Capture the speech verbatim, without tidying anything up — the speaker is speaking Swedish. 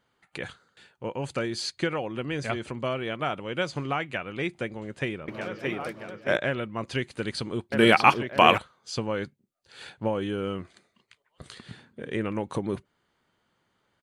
Och ofta i scroll, det minns ja. vi ju från början där. Det var ju det som laggade lite en gång i tiden. Eller man tryckte liksom upp nya liksom appar. Upp, så var ju, var ju innan de kom upp